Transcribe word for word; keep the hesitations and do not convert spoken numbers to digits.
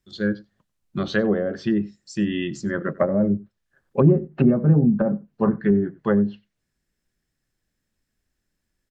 Entonces, no sé, voy a ver si, si, si me preparo algo. Oye, quería preguntar, porque pues